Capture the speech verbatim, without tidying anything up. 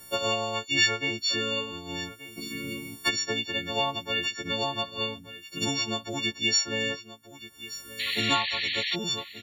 Нужно будет, если